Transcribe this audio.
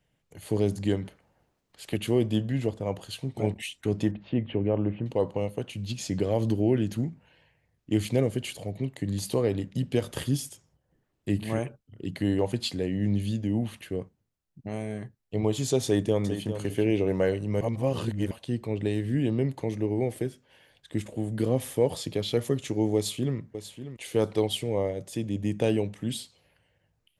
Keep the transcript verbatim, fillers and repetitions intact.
Forrest Gump. Parce que tu vois, au début, genre, t'as l'impression, quand Ouais. tu, quand t'es petit et que tu regardes le film pour la première fois, tu te dis que c'est grave drôle et tout. Et au final, en fait, tu te rends compte que l'histoire, elle est hyper triste et que, Ouais. et que, en fait, il a eu une vie de ouf, tu vois. Ouais. Et moi aussi, ça, ça a été un de Ça mes a été films un de mes préférés. films. Genre, il m'a, il m'a grave marqué quand je l'avais vu et même quand je le revois, en fait, ce que je trouve grave fort, c'est qu'à chaque fois que tu revois ce film, Pas ce film. tu fais attention à, tu sais, des détails en plus.